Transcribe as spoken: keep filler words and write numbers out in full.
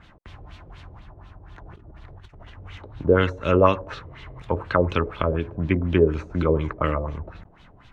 There's a lot of counterfeit big bills going around.